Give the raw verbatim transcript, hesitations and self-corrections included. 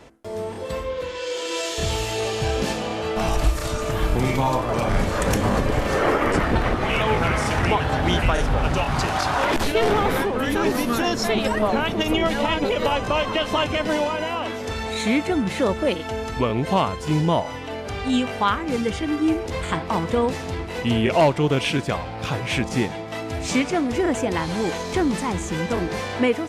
时政社会，文化经贸，以华人的声音看澳洲，以澳洲的视角看世界。时政热线栏目正在行动，每周。